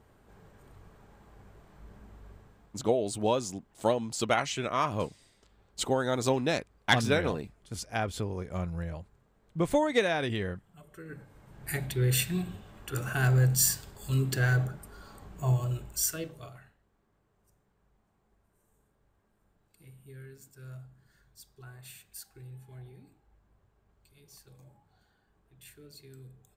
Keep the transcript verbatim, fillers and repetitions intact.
Goals was from Sebastian Aho, scoring on his own net accidentally. Unreal. Just absolutely unreal. Before we get out of here, after activation, it will have its own tab on sidebar. Okay, here is the splash screen for you. Okay, so it shows you